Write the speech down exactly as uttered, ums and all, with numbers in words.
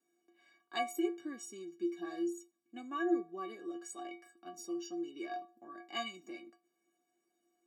I say perceive because no matter what it looks like on social media or anything,